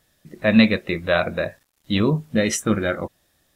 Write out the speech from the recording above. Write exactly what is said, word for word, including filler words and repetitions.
ett negativvärde? Jo, det är i studier också.